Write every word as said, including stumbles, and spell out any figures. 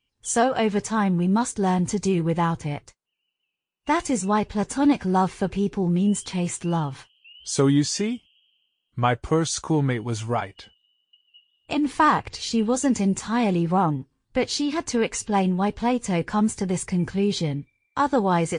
So over time we must learn to do without it. That is why platonic love for people means chaste love. So you see? My poor schoolmate was right. In fact, she wasn't entirely wrong, but she had to explain why Plato comes to this conclusion, otherwise